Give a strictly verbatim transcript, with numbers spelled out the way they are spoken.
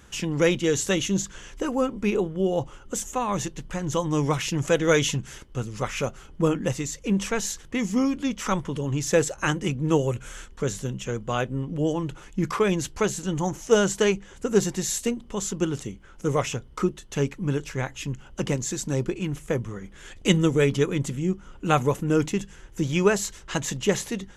radio stations, there won't be a war as far as it depends on the Russian Federation, but Russia won't let its interests be rudely trampled on, he says, and ignored. President Joe Biden warned Ukraine's president on Thursday that there's a distinct possibility that Russia could take military action against its neighbour in February. In the radio interview, Lavrov noted the U S had suggested